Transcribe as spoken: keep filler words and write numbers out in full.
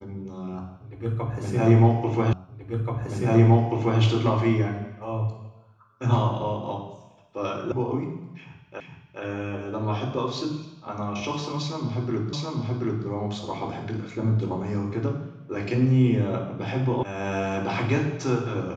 من اللي بيركب من حصينة هاي ده موقف وحش اللي بيركب من حصينة هاي ده موقف وحش تطلع فيه يعني. اه. اه اه اه. فلا قوي. آه لما احب افصل، انا شخص مثلا محب لل... مثلا محب للدراما بصراحه، بحب الافلام الدراميه وكده. لكني آه بحب أ- آه بحاجات